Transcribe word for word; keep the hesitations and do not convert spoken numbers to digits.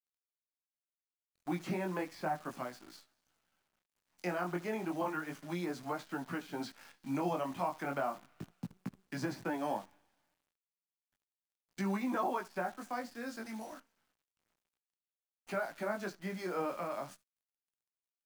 We can make sacrifices. And I'm beginning to wonder if we as Western Christians know what I'm talking about. Is this thing on? Do we know what sacrifice is anymore? Can I, can I just give you a, a,